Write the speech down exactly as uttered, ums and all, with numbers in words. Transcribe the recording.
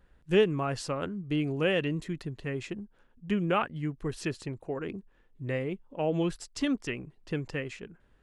Then, my son, being led into temptation, do not you persist in courting, nay, almost tempting temptation.